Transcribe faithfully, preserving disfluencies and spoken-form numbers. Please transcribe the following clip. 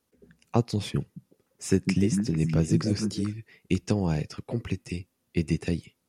Attention, cette liste n'est pas exhaustive et tend à être complétée et détaillée.